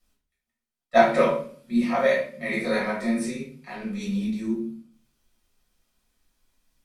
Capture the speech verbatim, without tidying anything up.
Doctor, we have a medical emergency and we need you